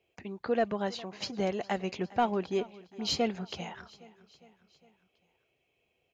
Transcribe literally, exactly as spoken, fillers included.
Une collaboration fidèle avec le parolier Michel Vaucaire.